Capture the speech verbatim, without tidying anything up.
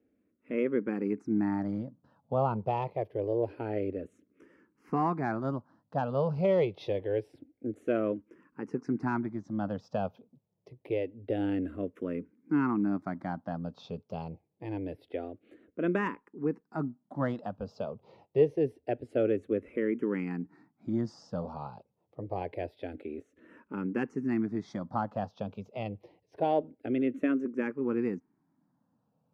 Hey everybody, it's Maddie. Well, I'm back after a little hiatus. Fall got a little got a little hairy, sugars, and so I took some time to get some other stuff to get done, hopefully. I don't know if I got that much shit done, and I missed y'all. But I'm back with a great episode. This is episode is with Harry Duran. He is so hot from Podcast Junkies. Um, that's the name of his show, Podcast Junkies, and it's called, I mean, it sounds exactly what it is.